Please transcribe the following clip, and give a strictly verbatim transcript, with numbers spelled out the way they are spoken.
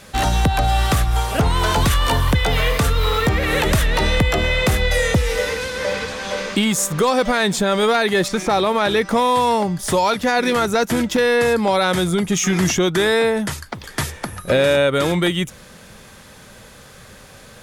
ایستگاه پنجشنبه برگشته. سلام علیکم. سوال کردیم ازتون که ماه رمضان که شروع شده بهمون بگید